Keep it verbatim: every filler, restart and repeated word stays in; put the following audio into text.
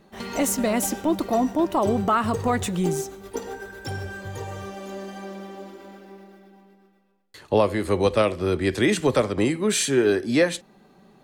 sbs.com.au barra português. Olá, viva, boa tarde, Beatriz, boa tarde, amigos. E esta